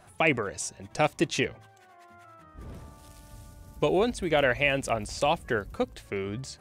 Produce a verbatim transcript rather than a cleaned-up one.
fibrous and tough to chew. But once we got our hands on softer cooked foods,